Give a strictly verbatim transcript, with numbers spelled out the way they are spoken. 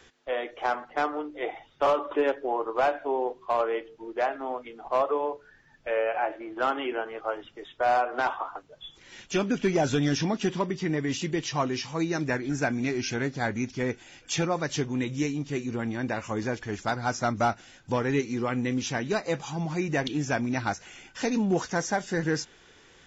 کم کم اون احساس غربت و خارج بودن و اینها رو عزیزان ایرانی خارج کشور نخواهند داشت. جناب دکتر یزدانیان، شما کتابی که نوشتی به چالش‌هایی هم در این زمینه اشاره کردید که چرا و چگونگی این که ایرانیان در خارج از کشور هستن و وارد ایران نمیشن یا ابهام‌هایی در این زمینه هست. خیلی مختصر فهرست